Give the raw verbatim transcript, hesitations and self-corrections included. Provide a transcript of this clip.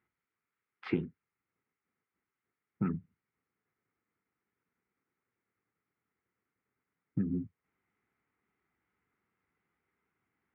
Sí. Mm, ujú.